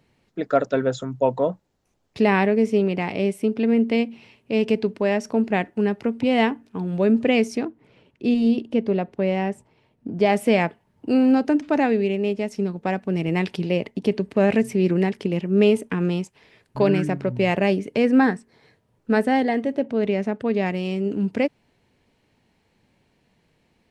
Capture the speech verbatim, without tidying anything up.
explicar tal vez un poco? Claro que sí, mira, es simplemente eh, que tú puedas comprar una propiedad a un buen precio y que tú la puedas, ya sea, mm, no tanto para vivir en ella, sino para poner en alquiler y que tú puedas recibir un alquiler mes a mes con esa Mm, propiedad raíz. Es más, más adelante te podrías apoyar en un préstamo